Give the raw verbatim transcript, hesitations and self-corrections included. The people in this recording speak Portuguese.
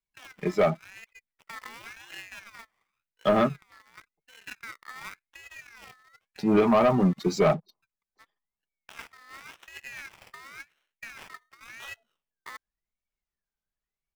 Exato. Aham. Tudo demora muito, exato.